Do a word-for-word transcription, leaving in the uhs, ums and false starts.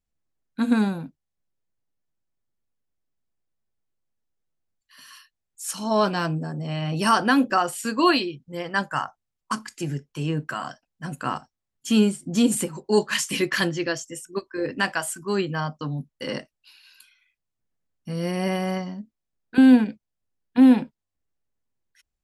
うん。そうなんだね。いや、なんかすごいね、なんかアクティブっていうか、なんか人、人生を謳歌してる感じがして、すごく、なんかすごいなと思って。ええうん、うん。